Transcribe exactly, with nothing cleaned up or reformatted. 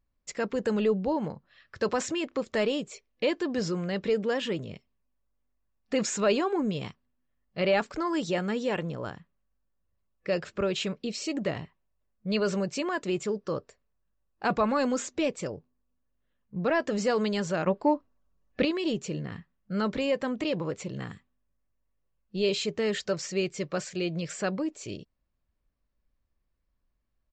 копытом любому, кто посмеет повторить это безумное предложение. «Ты в своем уме?» — рявкнула я на Ярнила. «Как, впрочем, и всегда», — невозмутимо ответил тот. «А, по-моему, спятил». Брат взял меня за руку, примирительно, но при этом требовательно. «Я считаю, что в свете последних событий...»